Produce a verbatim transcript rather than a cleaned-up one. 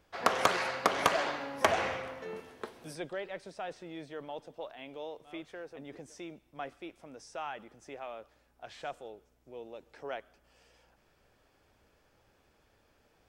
This is a great exercise to use your multiple angle features, and you can see my feet from the side. You can see how a, a shuffle will look correct.